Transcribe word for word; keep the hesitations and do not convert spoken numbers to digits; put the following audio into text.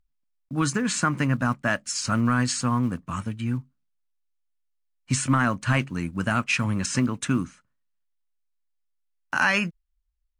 Was there something about that sunrise song that bothered you? He smiled tightly without showing a single tooth. I